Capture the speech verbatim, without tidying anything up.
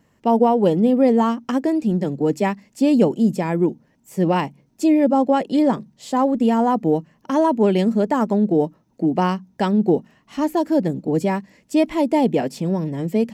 包括委内瑞拉、阿根廷等国家皆有意加入。此外，近日包括伊朗、沙烏地阿拉伯、阿拉伯联合大公国、古巴、刚果、哈萨克等国家皆派代表前往南非